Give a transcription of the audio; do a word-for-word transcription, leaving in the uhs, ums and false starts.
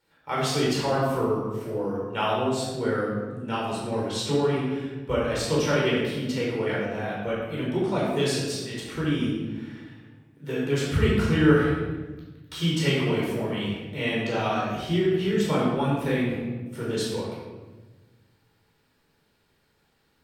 Obviously, it's hard for for novels where novels more of a story, but I still try to get a key takeaway out of that. But in a book like this, it's it's pretty. The, there's a pretty clear key takeaway for me, and uh, here here's my one thing for this book.